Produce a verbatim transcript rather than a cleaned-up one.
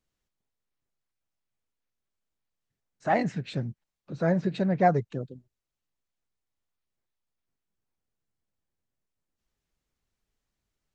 Science fiction? तो science fiction में क्या देखते हो तुम?